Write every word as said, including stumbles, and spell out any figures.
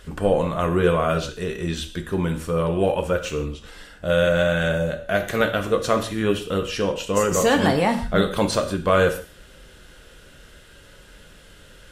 important, I realise it is becoming for a lot of veterans. Uh, can I, have I got time to give you a, a short story about Certainly, something? yeah. I got contacted by a